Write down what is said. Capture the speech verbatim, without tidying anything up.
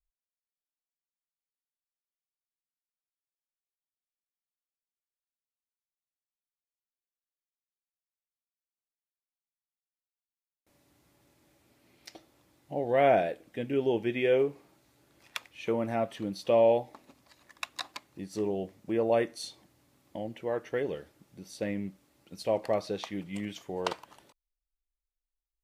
Alright, going to do a little video showing how to install these little wheel lights onto our trailer. The same install process you would use for